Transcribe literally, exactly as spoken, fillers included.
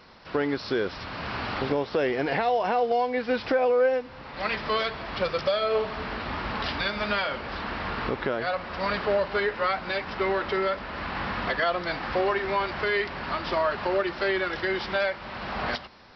spring assist. I was gonna say, and how how long is this trailer in? twenty foot to the bow, and then the nose. Okay. Got them twenty-four feet right next door to it. I got them in forty-one feet. I'm sorry, forty feet in a gooseneck.